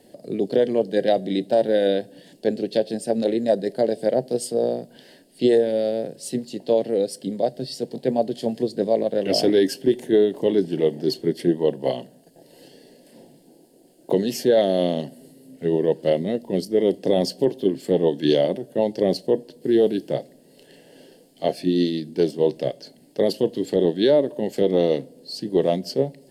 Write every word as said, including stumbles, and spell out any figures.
lucrărilor de reabilitare pentru ceea ce înseamnă linia de cale ferată să fie simțitor schimbată și să putem aduce un plus de valoare la... Să le explic colegilor despre ce e vorba. Comisia Europeană consideră transportul feroviar ca un transport prioritar a fi dezvoltat. Transportul feroviar conferă siguranță,